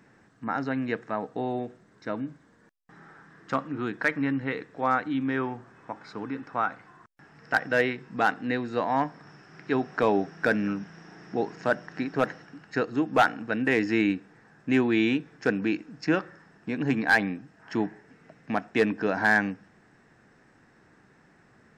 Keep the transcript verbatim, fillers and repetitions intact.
mã doanh nghiệp vào ô trống. Chọn gửi cách liên hệ qua email hoặc số điện thoại. Tại đây bạn nêu rõ yêu cầu cần bộ phận kỹ thuật trợ giúp bạn vấn đề gì. Lưu ý chuẩn bị trước những hình ảnh chụp mặt tiền cửa hàng.